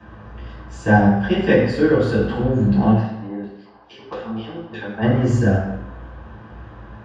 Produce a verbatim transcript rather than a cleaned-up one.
Sa préfecture se trouve dans la ville éponyme de Manisa.